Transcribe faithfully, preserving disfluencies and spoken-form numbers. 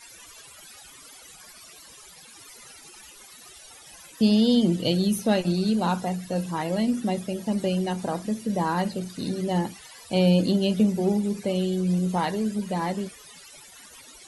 Sim, é isso aí, lá perto das Highlands, mas tem também na própria cidade, aqui na, é, em Edimburgo, tem vários lugares